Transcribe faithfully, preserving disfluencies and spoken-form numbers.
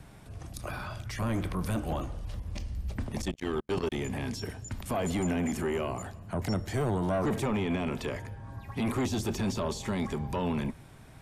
Trying to prevent one. It's a durability enhancer. five U ninety-three R. How can a pill allow... Kryptonian nanotech. Increases the tensile strength of bone and...